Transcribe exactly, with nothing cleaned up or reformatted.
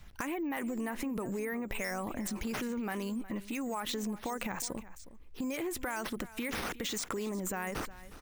I had met with nothing but wearing apparel and some pieces of money and a few watches in the forecastle. He knit his brows with a fierce, suspicious gleam in his eyes.